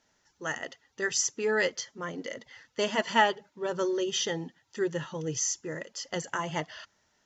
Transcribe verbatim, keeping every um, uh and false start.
led. They're spirit minded. They have had revelation through the Holy Spirit, as I had.